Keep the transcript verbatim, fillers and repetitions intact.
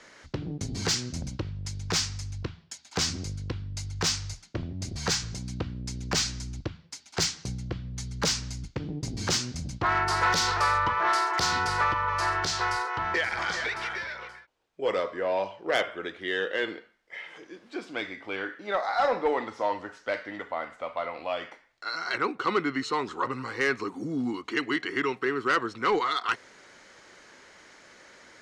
What up, y'all? Rap Critic here, and just to make it clear, you know, I don't go into songs expecting to find stuff I don't like. I don't come into these songs rubbing my hands like, ooh, I can't wait to hate on famous rappers. No, I... I